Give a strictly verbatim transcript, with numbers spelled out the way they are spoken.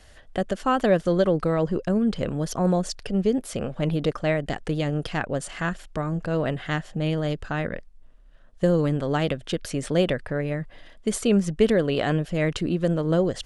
that the father of the little girl who owned him was almost convincing when he declared that the young cat was half Bronco and half Malay pirate, though in the light of Gypsy's later career, this seems bitterly unfair to even the lowest